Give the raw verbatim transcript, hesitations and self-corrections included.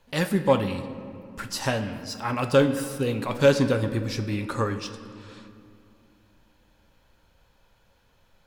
everybody pretends, and I don't think, I personally don't think people should be encouraged